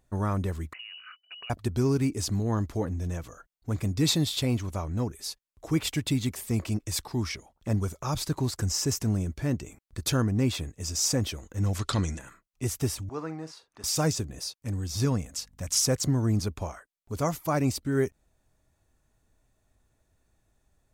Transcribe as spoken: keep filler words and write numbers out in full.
around every adaptability is more important than ever. When conditions change without notice, quick strategic thinking is crucial, and with obstacles consistently impending, determination is essential in overcoming them. It's this willingness, decisiveness, and resilience that sets Marines apart. With our fighting spirit,